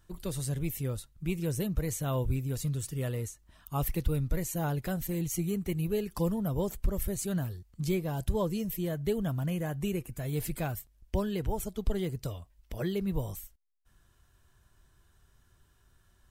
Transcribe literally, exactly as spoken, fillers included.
productos o servicios, vídeos de empresa o vídeos industriales. Haz que tu empresa alcance el siguiente nivel con una voz profesional. Llega a tu audiencia de una manera directa y eficaz. Ponle voz a tu proyecto. Ponle mi voz.